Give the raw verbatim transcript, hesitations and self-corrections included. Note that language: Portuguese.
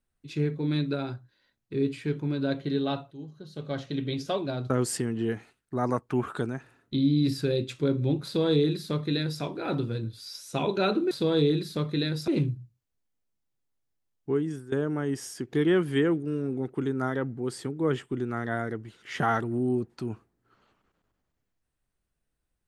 te recomendar. Eu ia te recomendar aquele La Turca, só que eu acho que ele é bem salgado. Saiu sim um dia. Lá na Turca, né? Isso, é tipo, é bom que só ele, só que ele é salgado, velho. Salgado mesmo. Só ele, só que ele é salgado. Pois é, mas eu queria ver algum, alguma culinária boa, assim. Eu gosto de culinária árabe. Charuto.